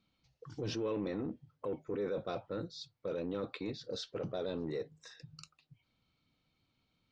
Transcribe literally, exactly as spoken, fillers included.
Usualment, el puré de papes per a nyoquis es prepara amb llet.